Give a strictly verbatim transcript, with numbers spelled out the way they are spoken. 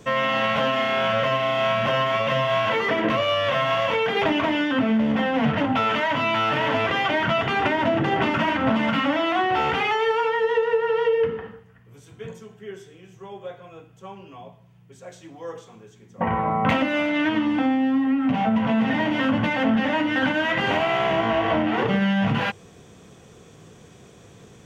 Tone knob, which actually works on this guitar.